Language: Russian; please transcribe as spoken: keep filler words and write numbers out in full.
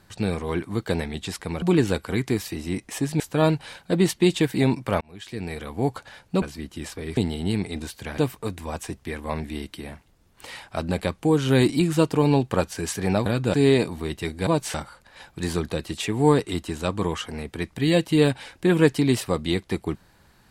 роль в экономическом развитии, были закрыты в связи с изменением стран, обеспечив им промышленный рывок на развитии своих применением индустриалов в двадцать первом веке. Однако позже их затронул процесс реновации в этих городах, в результате чего эти заброшенные предприятия превратились в объекты культуры.